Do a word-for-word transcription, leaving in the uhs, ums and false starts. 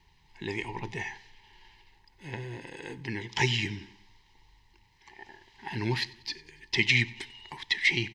الذي أورده ابن القيم عن وفد تجيب أو تجيب